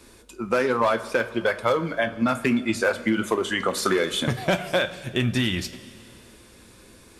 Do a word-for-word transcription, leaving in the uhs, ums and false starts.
They arrive safely back home, and nothing is as beautiful as reconciliation. Indeed.